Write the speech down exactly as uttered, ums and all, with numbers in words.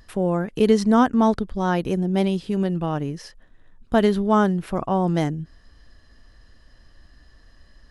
For it is not multiplied in the many human bodies, but is one for all men.